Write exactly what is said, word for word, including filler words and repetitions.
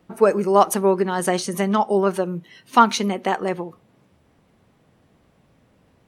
I've worked with lots of organisations and not all of them function at that level.